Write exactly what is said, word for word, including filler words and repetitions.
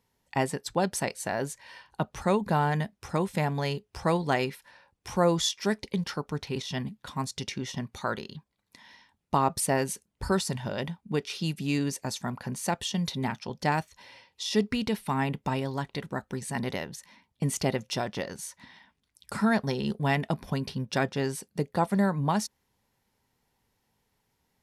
as its website says, a pro-gun, pro-family, pro-life, pro-strict interpretation Constitution party. Bob says personhood, which he views as from conception to natural death, should be defined by elected representatives instead of judges. Currently, when appointing judges, the governor must